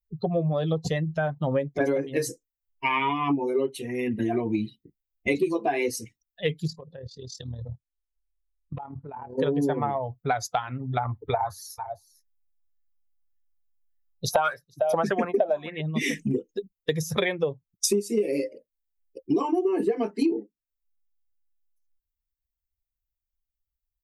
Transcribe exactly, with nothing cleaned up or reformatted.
como modelo ochenta, noventa. Pero es, ah, modelo ochenta, ya lo vi. X J S. X J S, ese mero. Van Plus, oh. Creo que se llama Plastan, Van Plus. Está, está, se me hace bonita la línea, no sé. ¿De, de qué estás riendo? Sí, sí. Eh, no, no, no, es llamativo.